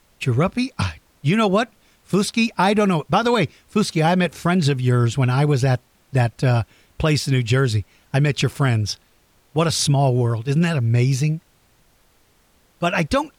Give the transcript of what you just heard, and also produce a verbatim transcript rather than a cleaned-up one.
Jerupi? Uh, you know what? Fuski? I don't know. By the way, Fuski, I met friends of yours when I was at that uh, place in New Jersey. I met your friends. What a small world. Isn't that amazing? But I don't